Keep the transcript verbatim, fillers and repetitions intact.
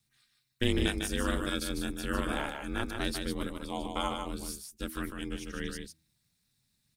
being net zero this and net zero that, and that's basically what it was all about, was different industries